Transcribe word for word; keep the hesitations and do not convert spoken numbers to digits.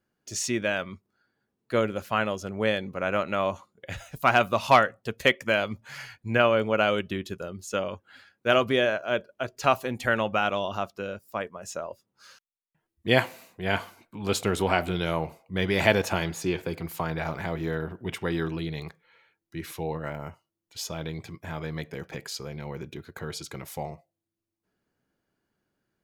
to see them go to the finals and win, but I don't know if I have the heart to pick them knowing what I would do to them. So that'll be a, a, a tough internal battle I'll have to fight myself. Yeah. Yeah. Listeners will have to know maybe ahead of time, see if they can find out how you're, which way you're leaning before uh, deciding to how they make their picks so they know where the Duke of Curse is going to fall.